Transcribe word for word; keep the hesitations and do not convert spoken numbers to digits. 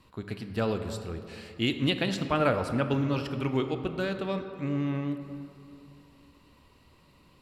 какие-то диалоги строить. И мне, конечно, понравилось. У меня был немножечко другой опыт до этого.